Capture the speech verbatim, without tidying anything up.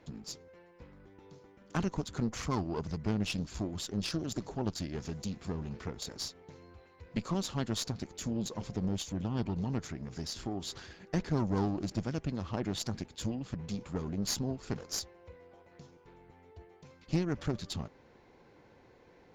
Adequate control of the burnishing force ensures the quality of the deep rolling process. Because hydrostatic tools offer the most reliable monitoring of this force, EcoRoll is developing a hydrostatic tool for deep rolling small fillets. Here a prototype.